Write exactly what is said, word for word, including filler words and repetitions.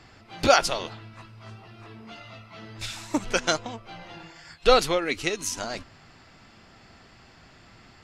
Battle! What the hell? Don't worry, kids. I